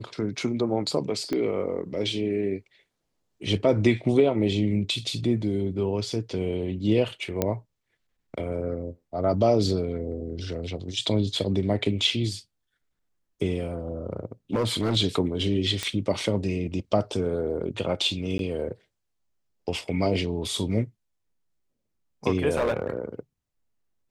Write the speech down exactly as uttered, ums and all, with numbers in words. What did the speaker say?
Tu, tu me demandes ça parce que euh, bah, j'ai j'ai pas découvert, mais j'ai eu une petite idée de, de recette euh, hier, tu vois. Euh, à la base, euh, j'a- j'avais juste envie de faire des mac and cheese. Et euh, moi, au final, j'ai comme j'ai j'ai fini par faire des, des pâtes euh, gratinées euh, au fromage et au saumon. Ok, Et ça va. euh,